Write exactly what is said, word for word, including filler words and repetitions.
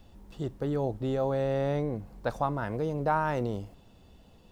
ผิดประโยคเดียวเองแต่ความหมายมันก็ยังได้นี่